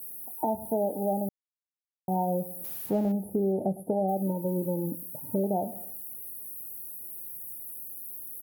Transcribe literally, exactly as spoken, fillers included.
after running, I went into a store I'd never even heard of.